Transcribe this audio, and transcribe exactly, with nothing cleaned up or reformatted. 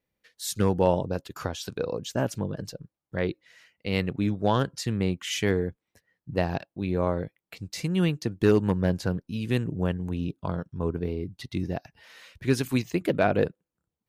snowball about to crush the village. That's momentum, right? And we want to make sure that we are continuing to build momentum even when we aren't motivated to do that. Because if we think about it,